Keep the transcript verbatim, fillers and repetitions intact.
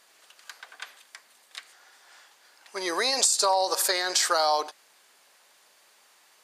When you reinstall the fan shroud,